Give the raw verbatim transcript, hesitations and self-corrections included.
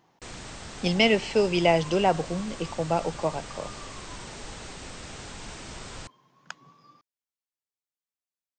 Il met le feu au village d'Hollabrunn et combat au corps à corps.